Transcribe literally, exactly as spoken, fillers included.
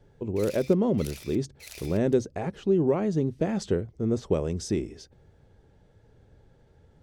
where, at the moment at least, the land is actually rising faster than the swelling seas.